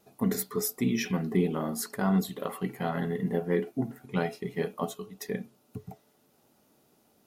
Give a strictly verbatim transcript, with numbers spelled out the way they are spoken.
Und das Prestige Mandelas gaben Südafrika eine in der Welt unvergleichliche Autorität.